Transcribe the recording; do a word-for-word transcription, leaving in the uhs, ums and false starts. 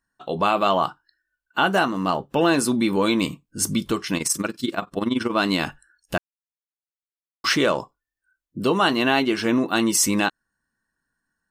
obávala. Adam mal plné zuby vojny, zbytočnej smrti a ponižovania, tak ušiel. Doma nenájde ženu ani syna.